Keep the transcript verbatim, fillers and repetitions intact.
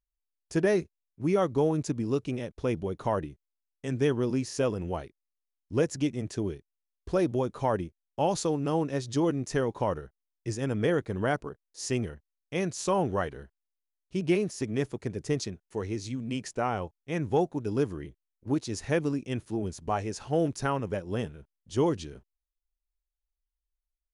Today, we are going to be looking at Playboi Carti and their release Selling White. Let's get into it. Playboi Carti, also known as Jordan Terrell Carter, is an American rapper, singer, and songwriter. He gained significant attention for his unique style and vocal delivery, which is heavily influenced by his hometown of Atlanta, Georgia.